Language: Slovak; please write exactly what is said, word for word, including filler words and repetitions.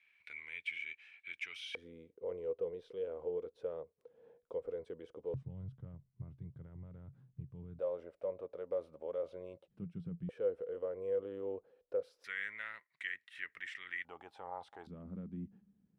ten meč, že, že čo si oni o tom myslia. Hovorca Konferencie biskupov Slovenska Martin Kramara mi povedal, že v tomto treba zdôrazniť to, čo sa píše aj v Evanjeliu, tá scéna, keď prišli do Getsemanskej záhrady